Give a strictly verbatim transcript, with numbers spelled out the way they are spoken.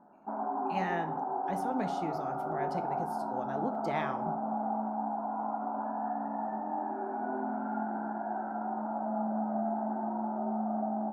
And I still had my shoes on from where I'd taken the kids to school, and I looked down.